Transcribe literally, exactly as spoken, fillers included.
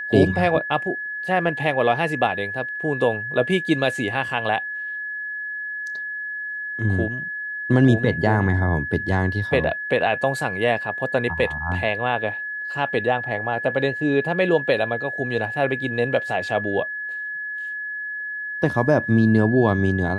คุ้มแพจริงครับงกว่าอ่ะพูใช่มันแพงกว่าร้อยห้าสิบบาทเองถ้าพูดตรงแล้วพี่กินมาสี่ห้าครั้งแล้วอืมคุ้มมันมีคุ้มคุ้มเป็ดย่างไหมครับผมเป็ดย่างที่เขาเป็ดอะเป็ดอาจต้องสั่งแยกครับเพราะตอนนี้อ่เป็ดแพางมากเลยค่าเป็ดย่างแพงมากแต่ประเด็นคือถ้าไม่รวมเป็ดอะมันก็คุ้มอยู่นะถ้าไปกินเน้นแบบสายชาบูอะ แต่เขาแบบมีเนื้อวัวมีเนื้อ